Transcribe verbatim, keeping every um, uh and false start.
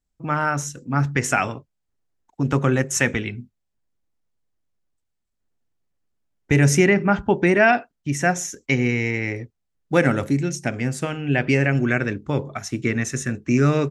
más, más pesado, junto con Led Zeppelin. Pero si eres más popera, quizás, eh, bueno, los Beatles también son la piedra angular del pop, así que en ese sentido